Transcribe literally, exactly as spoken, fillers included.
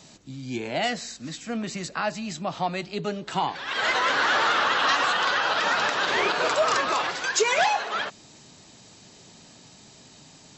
Yes, Mister and Missus Aziz Mohammed Ibn Khan.